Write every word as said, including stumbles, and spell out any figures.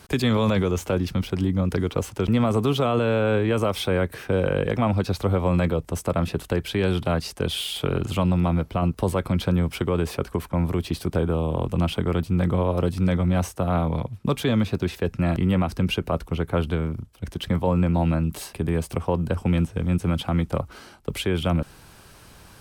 Tydzień wolnego dostaliśmy przed ligą, tego czasu też nie ma za dużo, ale ja zawsze jak, jak mam chociaż trochę wolnego, to staram się tutaj przyjeżdżać. Też z żoną mamy plan po zakończeniu przygody z siatkówką wrócić tutaj do, do naszego rodzinnego, rodzinnego miasta, bo no, czujemy się tu świetnie i nie ma w tym przypadku, że każdy praktycznie wolny moment, kiedy jest trochę oddechu między, między meczami, to, to przyjeżdżamy.